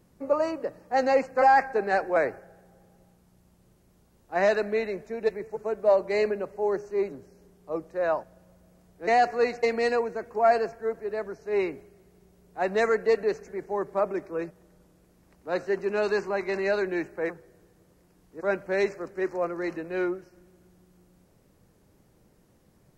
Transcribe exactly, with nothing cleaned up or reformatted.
believed it. And they start acting that way. I had a meeting two days before a football game in the Four Seasons Hotel. The athletes came in. It was the quietest group you'd ever seen. I never did this before publicly. But I said, you know, this is like any other newspaper. The front page for people who want to read the news.